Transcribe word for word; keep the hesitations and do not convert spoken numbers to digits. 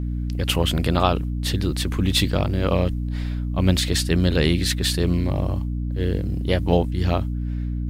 jeg tror sådan generelt tillid til politikerne, og om man skal stemme eller ikke skal stemme, og øh, ja, hvor vi har